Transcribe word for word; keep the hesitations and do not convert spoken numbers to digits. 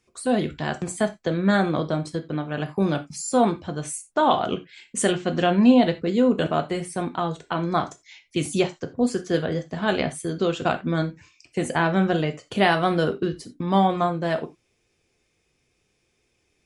också har gjort det här. De sätter män och den typen av relationer på sån pedestal istället för att dra ner det på jorden. Bara, det är som allt annat. Det finns jättepositiva, jättehärliga sidor såklart, men det finns även väldigt krävande och utmanande och